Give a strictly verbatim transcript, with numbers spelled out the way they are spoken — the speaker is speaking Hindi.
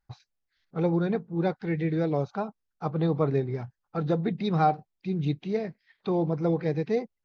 मतलब उन्होंने पूरा क्रेडिट जो है लॉस का अपने ऊपर ले लिया। और जब भी टीम हार टीम जीतती है तो मतलब वो कहते थे